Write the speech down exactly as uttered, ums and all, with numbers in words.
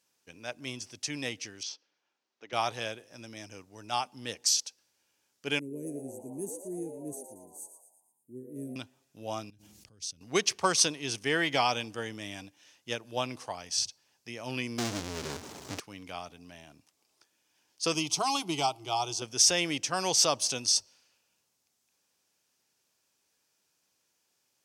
And that means the two natures, the Godhead and the manhood, were not mixed, but in a way that is the mystery of mysteries, we're in one person. Which person is very God and very man, yet one Christ, the only mediator between God and man. So the eternally begotten God is of the same eternal substance